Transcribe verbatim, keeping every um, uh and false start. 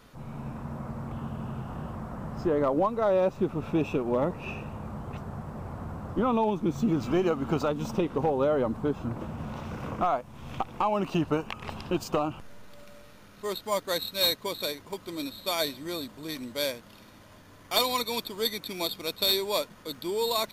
See, I got one guy asking for fish at work. You know, no one's gonna see this video because I just taped the whole area I'm fishing. Alright, I want to keep it. It's done. First marker I snagged, of course I hooked him in the side. He's really bleeding bad. I don't want to go into rigging too much, but I tell you what, a dual lock